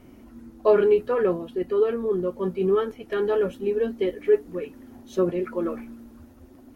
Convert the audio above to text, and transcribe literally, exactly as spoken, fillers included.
Ornitólogos de todo el mundo continúan citando a los libros de Ridgway sobre el color.